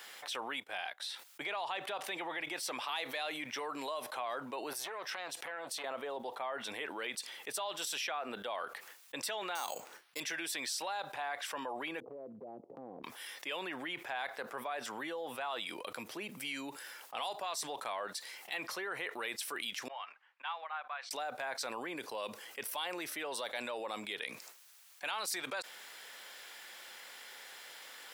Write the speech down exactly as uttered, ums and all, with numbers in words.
or repacks. We get all hyped up thinking we're going to get some high-value Jordan Love card, but with zero transparency on available cards and hit rates, it's all just a shot in the dark. Until now, introducing slab packs from arena club dot com, the only repack that provides real value, a complete view on all possible cards, and clear hit rates for each one. Now when I buy slab packs on Arena Club, it finally feels like I know what I'm getting. And honestly, the best...